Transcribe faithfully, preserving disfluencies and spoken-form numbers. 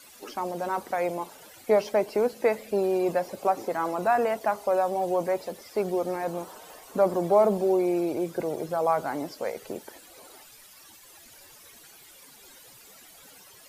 pokušamo da napravimo još veći uspjeh i da se plasiramo dalje, tako da mogu obećati sigurno jednu dobru borbu i igru i zalaganje svoje ekipe.